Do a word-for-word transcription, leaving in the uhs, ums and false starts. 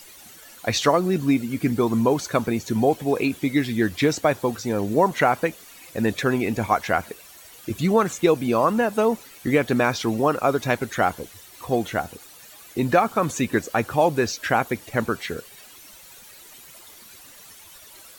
I strongly believe that you can build most companies to multiple eight figures a year just by focusing on warm traffic and then turning it into hot traffic. If you want to scale beyond that though, you're going to have to master one other type of traffic, cold traffic. In Dot-Com Secrets, I call this traffic temperature.